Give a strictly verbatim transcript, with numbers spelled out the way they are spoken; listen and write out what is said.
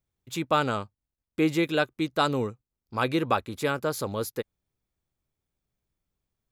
ची पानां, पेजेक लागपी तांदूळ, मागीर बाकीचें आतां समज तें